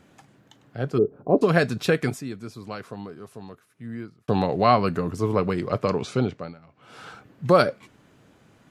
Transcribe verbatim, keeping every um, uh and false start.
I had to also had to check and see if this was like from from a few years from a while ago because I was like, wait, I thought it was finished by now. But